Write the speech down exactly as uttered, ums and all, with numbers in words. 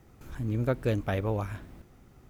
อันนี้มันก็เกินไปปะวะ